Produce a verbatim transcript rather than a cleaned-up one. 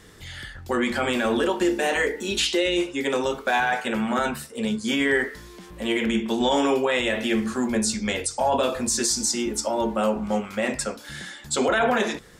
We're becoming a little bit better each day. You're gonna look back in a month, in a year, and you're gonna be blown away at the improvements you've made. It's all about consistency. It's all about momentum. So what I wanted to